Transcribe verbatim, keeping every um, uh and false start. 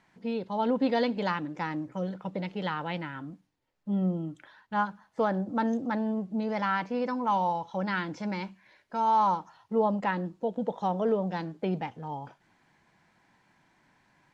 พี่เพราะว่าลูกพี่ก็เล่นกีฬาเหมือนกันเขาเขาเป็นนักกีฬาว่ายน้ำอืมแล้วส่วนมันมันมีเวลาที่ต้องรอเขานานใช่ไหมก็รวมกันพวกผู้ปกครองก็รวมกันตีแบดรอ